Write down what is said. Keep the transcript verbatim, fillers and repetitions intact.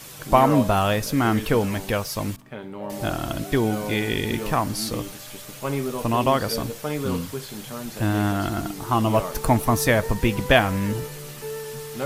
Bamberg som är en komiker som uh, dog i cancer för några dagar sedan. Mm. Uh, han har varit konferenser på Big Ben